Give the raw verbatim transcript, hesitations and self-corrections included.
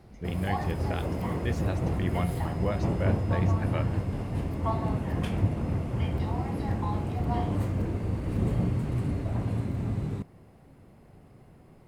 We noted that this has to be one of my worst birthdays ever.